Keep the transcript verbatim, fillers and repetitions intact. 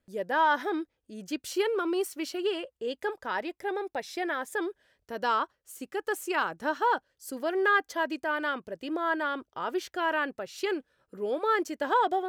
यदा अहं ईजिप्शियन् मम्मीस् विषये एकं कार्यक्रमं पश्यन् आसं तदा सिकतस्य अधः सुवर्णाच्छादितानां प्रतिमानाम् आविष्कारान् पश्यन् रोमाञ्चितः अभवम्।